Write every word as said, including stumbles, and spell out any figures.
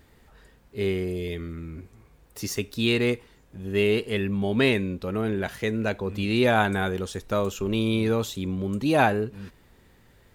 eh, si se quiere, del momento, ¿no? En la agenda cotidiana de los Estados Unidos y mundial.